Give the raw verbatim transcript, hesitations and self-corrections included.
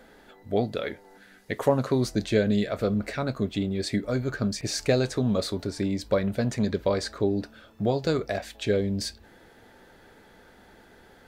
Waldo. It chronicles the journey of a mechanical genius who overcomes his skeletal muscle disease by inventing a device called Waldo F. Jones.